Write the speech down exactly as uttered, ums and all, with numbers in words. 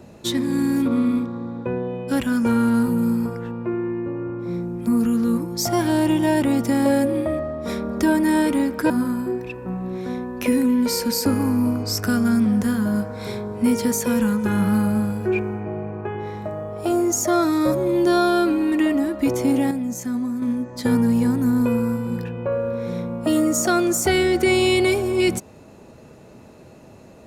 Aralar nurlu seherlerden döner kar, gül susuz kalanda nece saralar. İnsanda ömrünü bitiren zaman canı yanar. İnsan sevdiğini